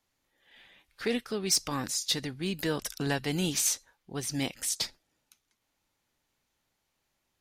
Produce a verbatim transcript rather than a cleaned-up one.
Critical response to the rebuilt La Venice was mixed.